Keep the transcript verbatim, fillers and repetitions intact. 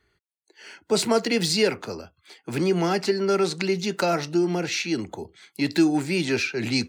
Посмотри в зеркало, внимательно разгляди каждую морщинку, и ты увидишь лик